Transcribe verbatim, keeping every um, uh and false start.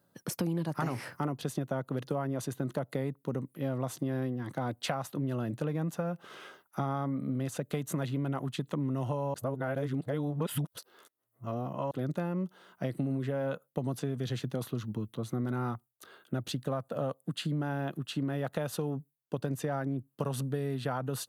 stojí na datech. Ano, ano, přesně tak. Virtuální asistentka Kate je vlastně nějaká část umělé inteligence a my se Kate snažíme naučit mnoho o klientem a jak mu může pomoci vyřešit jeho službu. To znamená například uh, učíme, učíme, jaké jsou potenciální prosby, žádosti